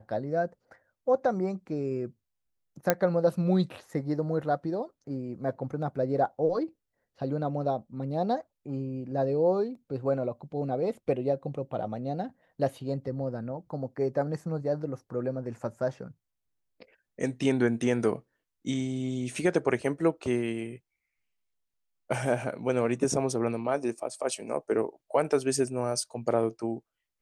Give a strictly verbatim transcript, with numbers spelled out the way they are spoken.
calidad. O también que sacan modas muy seguido, muy rápido. Y me compré una playera hoy, salió una moda mañana. Y la de hoy, pues bueno, la ocupo una vez, pero ya compro para mañana la siguiente moda, ¿no? Como que también es uno ya de los problemas del fast fashion. Entiendo, entiendo. Y fíjate, por ejemplo, que, bueno, ahorita estamos hablando mal del fast fashion, ¿no? Pero ¿cuántas veces no has comprado tú